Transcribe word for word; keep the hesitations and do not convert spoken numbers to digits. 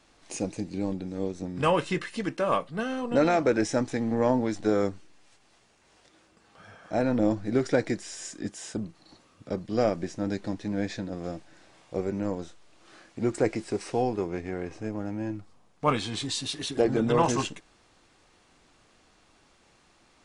Something to do on the nose. And no, keep keep it dark. No, no, no, no. But there's something wrong with the. I don't know. It looks like it's it's a, a blob. It's not a continuation of a of a nose. It looks like it's a fold over here. You see what I mean? What is it? Is, is, is, is like the, the nostrils?